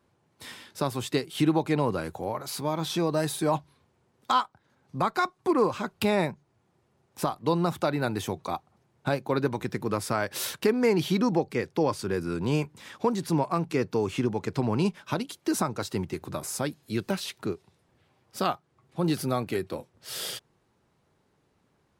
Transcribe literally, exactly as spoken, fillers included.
さあそして昼ボケのお題、これ素晴らしいお題っすよ。あ、バカップル発見。さあどんなふたりなんでしょうか。はい、これでボケてください。懸命に昼ボケと忘れずに、本日もアンケートを昼ボケともに張り切って参加してみてください。ゆたしく。さあ本日のアンケート、